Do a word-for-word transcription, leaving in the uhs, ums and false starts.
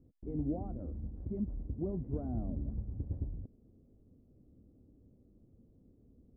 In water, chimps will drown.